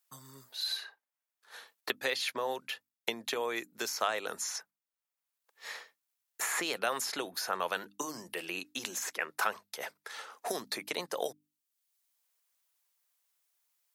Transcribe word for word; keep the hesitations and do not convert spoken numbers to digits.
drums. Depeche Mode, Enjoy the Silence. Sedan slogs han av en underlig ilsken tanke. Hon tycker inte om